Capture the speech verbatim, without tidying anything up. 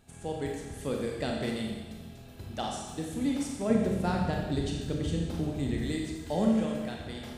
forbid further campaigning. Thus, they fully exploit the fact that Election Commission only regulates on-ground campaigning